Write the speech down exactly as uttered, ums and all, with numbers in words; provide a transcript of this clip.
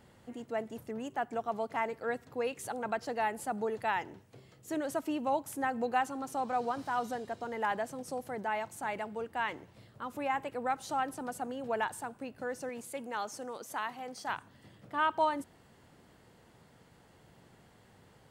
twenty twenty-three, tatlo ka volcanic earthquakes ang nabatyagan sa bulkan. Suno sa Fevox, nagbugas ang masobra one thousand katoneladas ng sulfur dioxide ang bulkan. Ang phreatic eruption sa Masami wala sang precursory signal suno sa ahensya. Kahapon,